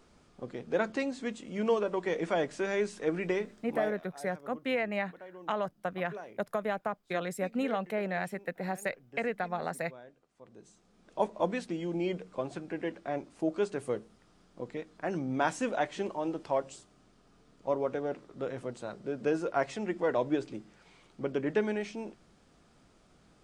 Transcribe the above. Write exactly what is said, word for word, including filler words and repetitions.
Okay, there are things which you know that okay, if I exercise every day. Niitä yrityksiä, jotka on pieniä, aloittavia, jotka on vielä tappiollisia, että niillä on keinoja sitten tehdä se eri tavalla se. Obviously you need concentrated and focused effort, okay, and massive action on the thoughts or whatever the efforts are. There's action required obviously, but the determination